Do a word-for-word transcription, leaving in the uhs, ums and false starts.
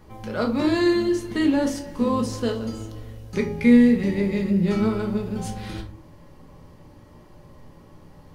través de las cosas pequeñas.